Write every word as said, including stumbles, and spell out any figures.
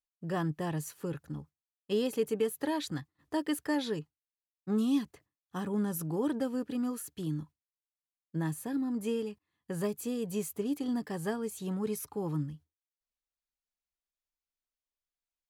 Гантарес фыркнул. «Если тебе страшно, так и скажи». «Нет», — Арунас гордо выпрямил спину. На самом деле, затея действительно казалась ему рискованной.